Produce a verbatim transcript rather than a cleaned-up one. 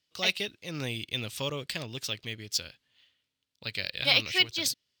I like it in the in the photo. It kind of looks like maybe it's a like a. I Yeah, it don't know sure could what that. just